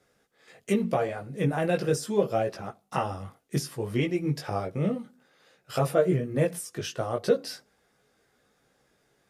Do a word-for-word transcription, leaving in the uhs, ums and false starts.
In Bayern, in einer Dressurreiter A, ist vor wenigen Tagen Raphael Netz gestartet.